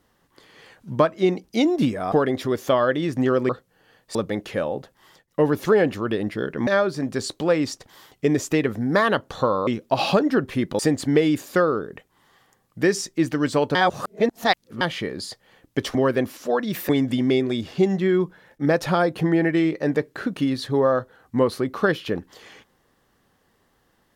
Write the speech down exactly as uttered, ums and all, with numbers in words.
But in India, according to authorities, nearly have been killed, over three hundred injured, one thousand displaced in the state of Manipur, one hundred people since May third. This is the result of clashes between more than forty between the mainly Hindu Metai community and the Kukis, who are mostly Christian.